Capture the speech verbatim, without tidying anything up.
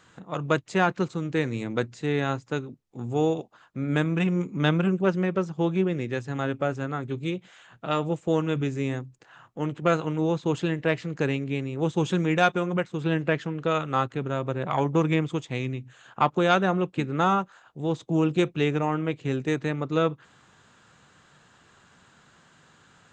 और बच्चे आजकल सुनते नहीं है, बच्चे आज तक वो मेमोरी मेमोरी उनके पास, मेरे पास होगी भी नहीं जैसे हमारे पास है ना, क्योंकि अ, वो फोन में बिजी हैं। उनके पास उन वो सोशल इंटरेक्शन करेंगे ही नहीं, वो सोशल मीडिया पे होंगे बट सोशल इंटरेक्शन उनका ना के बराबर है, आउटडोर गेम्स कुछ है ही नहीं। आपको याद है हम लोग कितना वो स्कूल के प्लेग्राउंड में खेलते थे, मतलब